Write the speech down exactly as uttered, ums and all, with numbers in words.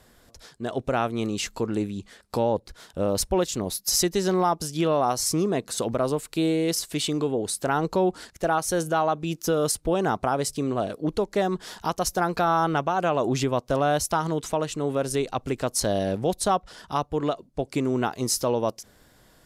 neoprávněný škodlivý kód. Společnost Citizen Lab sdílela snímek z obrazovky s phishingovou stránkou, která se zdála být spojená právě s tímhle útokem, a ta stránka nabádala uživatele stáhnout falešnou verzi aplikace WhatsApp a podle pokynů nainstalovat